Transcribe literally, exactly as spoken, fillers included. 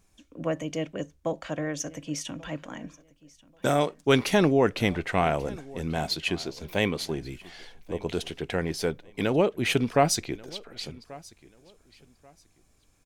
what they did with bolt cutters at the Keystone Pipeline. Now, when Ken Ward came to trial in, in Massachusetts, and famously the local district attorney said, you know what, we shouldn't prosecute this person.